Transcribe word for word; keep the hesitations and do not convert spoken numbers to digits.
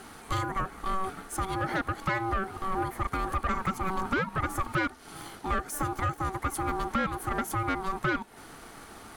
Eh, bueno, eh, seguimos apostando eh, muy fuertemente por la educación ambiental, por acercar los centros de educación ambiental, información ambiental